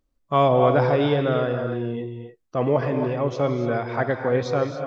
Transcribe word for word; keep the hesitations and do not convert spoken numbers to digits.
اه، هو ده حقيقي. انا يعني طموح اني اوصل لحاجه كويسه